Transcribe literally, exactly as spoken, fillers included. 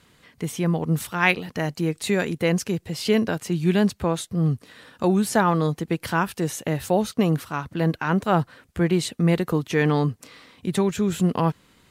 Det siger Morten Frejl, der er direktør i Danske Patienter til Jyllandsposten. Og udsagnet det bekræftes af forskning fra blandt andre British Medical Journal. I to tusind og